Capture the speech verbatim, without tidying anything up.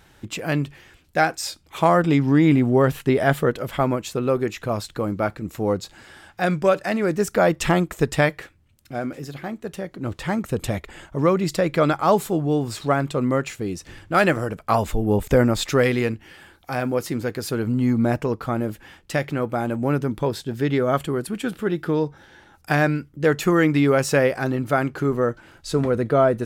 And that's hardly really worth the effort of how much the luggage cost going back and forwards. Um, but anyway, this guy, Tank the Tech, um, is it Hank the Tech? No, Tank the Tech. A roadie's take on Alpha Wolf's rant on merch fees. Now, I never heard of Alpha Wolf. They're an Australian, um, what seems like a sort of new metal kind of techno band. And one of them posted a video afterwards, which was pretty cool. Um, they're touring the U S A, and in Vancouver, somewhere, the guy, the